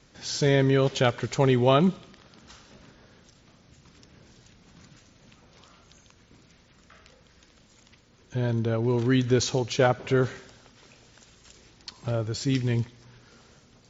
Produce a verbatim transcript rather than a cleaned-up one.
Samuel chapter twenty-one. And uh, we'll read this whole chapter uh, this evening.